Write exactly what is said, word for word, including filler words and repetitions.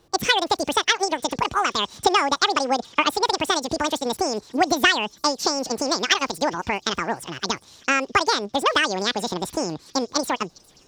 it's higher than fifty percent. I don't need to, to put a poll out there to know that everybody would, or a significant percentage of people interested in this team would desire a change in team name. Now, I don't know if it's doable per N F L rules or not. I don't. Um, but again, there's no value in the acquisition of this team in any sort of